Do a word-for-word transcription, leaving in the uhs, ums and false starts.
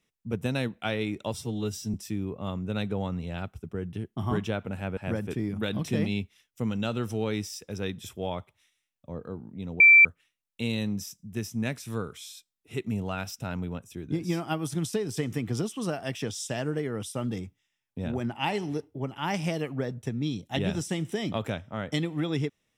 but then I, I also listen to, um, then I go on the app, the Bridge, uh-huh. Bridge app, and I have it, have read, it to, you. read okay. to me from another voice as I just walk or, or, you know, whatever. And this next verse hit me last time we went through this. You know, I was going to say the same thing, because this was a, actually a Saturday or a Sunday yeah. when I, when I had it read to me. I yeah. did the same thing. Okay. All right. And it really hit